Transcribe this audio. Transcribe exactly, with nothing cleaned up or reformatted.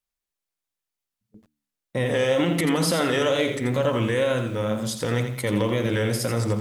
آه، ممكن مثلا ايه رأيك نجرب اللي هي الفستانك الأبيض اللي هي لسه نازلة